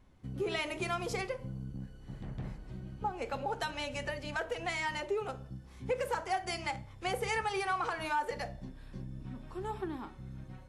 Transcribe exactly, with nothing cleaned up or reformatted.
ගිහලා එන්න කියනවා මිෂෙල්ට. මං එක මොහොතක් මේ ගෙදර ජීවත් වෙන්න යා නැති වුණොත් එක සතයක් දෙන්නේ නැහැ. මේ සේරම ලියනවා මහලු නිවාසෙට. කොනෝනා